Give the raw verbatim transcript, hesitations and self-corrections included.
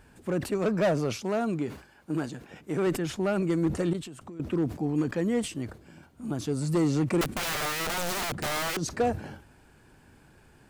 в противогаза шланги, значит, и в эти шланги металлическую трубку в наконечник, значит, здесь закрепляется.